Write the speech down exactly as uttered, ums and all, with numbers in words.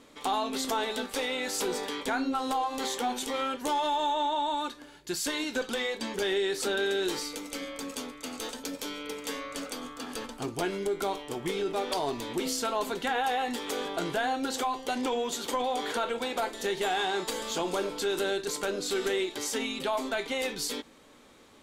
All the smiling faces can along the Scotchwood Road to see the bleeding races. And when we got the wheel back on, we set off again. And them as got their noses broke had a way back to Yam. Some went to the dispensary to see Doctor Gibbs.